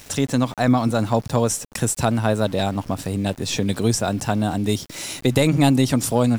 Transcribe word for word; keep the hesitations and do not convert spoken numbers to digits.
trete noch einmal unseren Haupthost Chris Tannheiser, der nochmal verhindert ist. Schöne Grüße an Tanne, an dich. Wir denken an dich und freuen